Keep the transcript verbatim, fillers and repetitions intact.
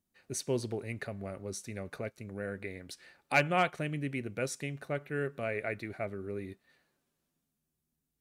disposable income went was, you know, collecting rare games. I'm not claiming to be the best game collector, but I, I do have a really